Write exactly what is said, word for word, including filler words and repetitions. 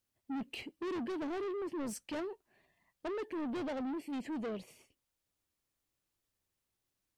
Nekk ur ugadeɣ ara lmut n uẓekka am wakken ugadeɣ lmut di tudert.